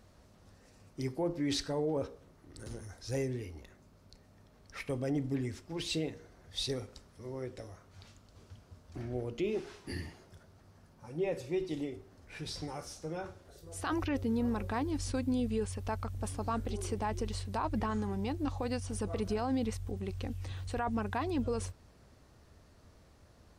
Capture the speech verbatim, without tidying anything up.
и копию искового заявления, чтобы они были в курсе всего этого. Вот, и они ответили шестнадцатого. Сам гражданин Маргани в суд не явился, так как, по словам председателя суда, в данный момент находится за пределами республики. Сураб Маргани было